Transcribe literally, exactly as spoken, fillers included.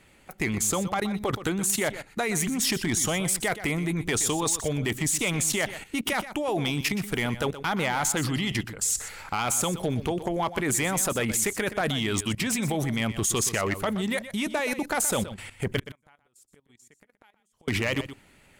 Atenção para a importância das instituições que atendem pessoas com deficiência e que atualmente enfrentam ameaças jurídicas. A ação contou com a presença das Secretarias do Desenvolvimento Social e Família e da Educação, representadas pelos secretários Rogério